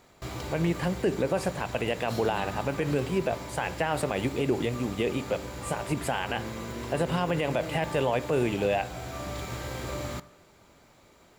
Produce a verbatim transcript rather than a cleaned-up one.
มันมีทั้งตึกแล้วก็สถาปัตยกรรมโบราณนะครับมันเป็นเมืองที่แบบศาลเจ้าสมัยยุคเอโดะยังอยู่เยอะอีกแบบสามสิบศาลนะแล้วสภาพมันยังแบบแทบจะร้อยปีอยู่เลยอะ